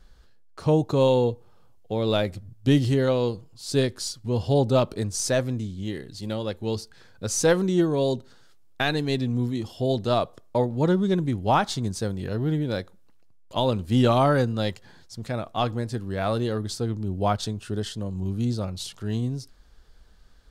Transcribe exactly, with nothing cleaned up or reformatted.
Coco or like Big Hero six will hold up in seventy years? You know, like, will a seventy year old animated movie hold up? Or what are we going to be watching in seventy years? Are we going to be like all in V R and like some kind of augmented reality? Or are we still going to be watching traditional movies on screens?